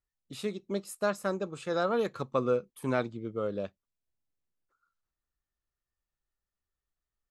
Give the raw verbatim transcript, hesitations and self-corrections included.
İşe gitmek istersen de bu şeyler var ya, kapalı tünel gibi böyle.